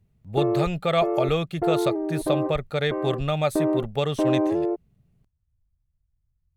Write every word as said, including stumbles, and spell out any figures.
ବୁଦ୍ଧଙ୍କର ଅଲୌକିକ ଶକ୍ତି ସମ୍ପର୍କରେ ପୂର୍ଣ୍ଣମାସୀ ପୂର୍ବରୁ ଶୁଣିଥିଲେ ।